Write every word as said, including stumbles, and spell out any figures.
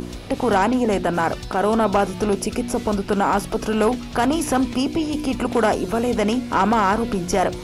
రానియలేదన్నారు. Corona బాధితులు చికిత్స పొందుతున్న ఆసుపత్రుల్లో కనీసం పీపీఈ కిట్లు కూడా ఇవ్వలేదని ఆమె ఆరోపించారు.